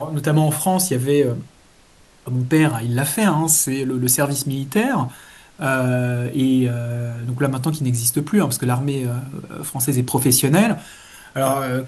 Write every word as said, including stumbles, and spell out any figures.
Notamment en France, il y avait, euh, mon père, il l'a fait, hein, c'est le, le service militaire. Euh, et euh, donc là maintenant qui n'existe plus, hein, parce que l'armée euh, française est professionnelle. Alors, euh,